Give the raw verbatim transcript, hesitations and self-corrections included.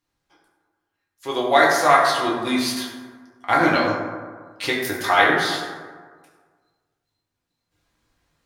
For the White Sox to at least, I don't know, kick the tires?